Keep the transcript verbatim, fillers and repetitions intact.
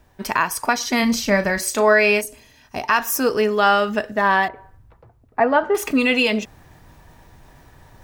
to ask questions, share their stories. I absolutely love that. I love this community and